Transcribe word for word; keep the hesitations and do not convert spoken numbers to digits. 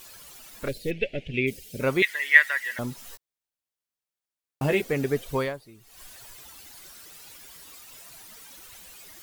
ਪ੍ਰਸਿੱਧ ਐਥਲੀਟ ਰਵੀ ਦਹੀਆ ਦਾ ਜਨਮ ਹਰੀ ਪਿੰਡ ਵਿੱਚ ਹੋਇਆ ਸੀ।